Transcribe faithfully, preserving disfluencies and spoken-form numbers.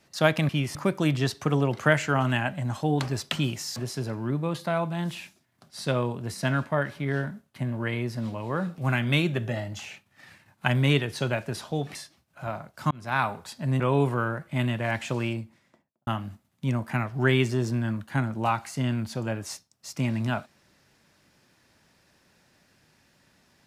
So I can quickly just put a little pressure on that and hold this piece. This is a Rubo style bench, so the center part here can raise and lower. When I made the bench, I made it so that this whole piece uh, comes out and then over, and it actually, um, you know, kind of raises and then kind of locks in so that it's standing up.